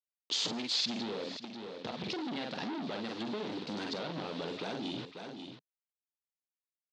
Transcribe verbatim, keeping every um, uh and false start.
switch gitu ya. Tapi kan kenyataannya banyak juga yang di tengah jalan malah balik lagi.